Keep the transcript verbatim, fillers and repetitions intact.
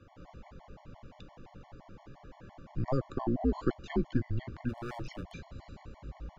На кого хотел ты меня превратить?